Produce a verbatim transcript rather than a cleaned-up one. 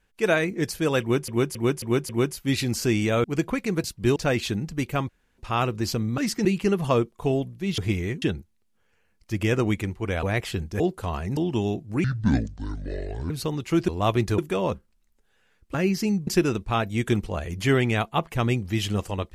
G'day, it's Phil Edwards, Woods, Woods, Woods, Woods, Vision C E O, with a quick invitation to become part of this amazing beacon of hope called Vision. Together we can put our action to all kinds or rebuild their lives on the truth of loving to of God. Amazing, consider the part you can play during our upcoming Vision-a-thon